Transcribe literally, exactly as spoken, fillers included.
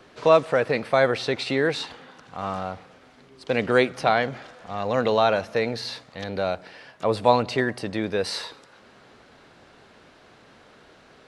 Club for I think five or six years. Uh, it's been a great time. I uh, learned a lot of things, and uh, I was volunteered to do this